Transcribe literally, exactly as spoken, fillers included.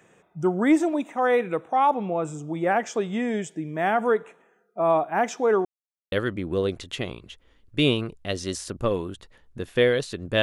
The reason we created a problem was is we actually used the Maverick uh, actuator. Ever be willing to change, being, as is supposed, the fairest and best